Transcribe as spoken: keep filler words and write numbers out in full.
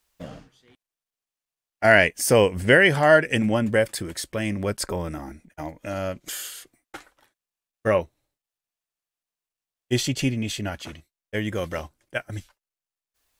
All right, so very hard in one breath to explain what's going on. Now, uh, bro, is she cheating? Is she not cheating? There you go, bro. I mean,